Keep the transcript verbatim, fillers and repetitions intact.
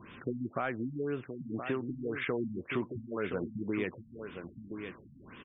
twenty-five years until we are showing the true colors and we